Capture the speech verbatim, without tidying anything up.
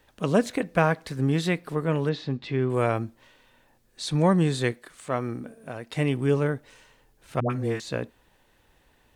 But let's get back to the music. We're going to listen to um, some more music from uh, Kenny Wheeler from his uh,